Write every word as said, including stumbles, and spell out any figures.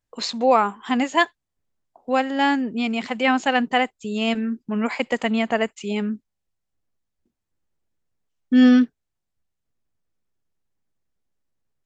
أسبوع هنزهق، ولا يعني خليها مثلا تلات أيام ونروح حتة تانية تلات أيام؟ امم.